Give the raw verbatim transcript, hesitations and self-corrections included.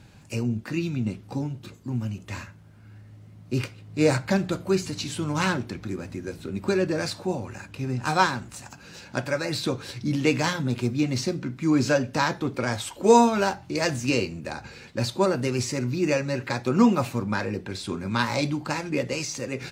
è un crimine contro l'umanità. E, e accanto a questa ci sono altre privatizzazioni, quella della scuola che avanza attraverso il legame che viene sempre più esaltato tra scuola e azienda. La scuola deve servire al mercato, non a formare le persone, ma a educarli ad essere